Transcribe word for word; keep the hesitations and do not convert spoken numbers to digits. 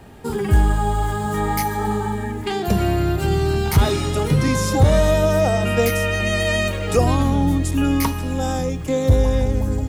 I don't deserve it. Don't look like it.